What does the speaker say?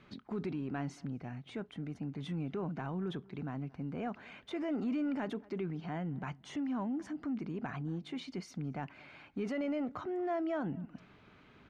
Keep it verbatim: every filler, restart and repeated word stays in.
구들이 많습니다. 취업준비생들 중에도 나홀로족들이 많을 텐데요. 최근 일 인 가족들을 위한 맞춤형 상품들이 많이 출시됐습니다. 예전에는 컵라면,